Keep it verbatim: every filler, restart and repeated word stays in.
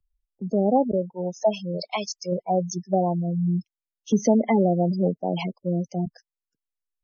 De a rabrogó fehér egytől egyig valamennyi, hiszen eleven hópelyhek voltak.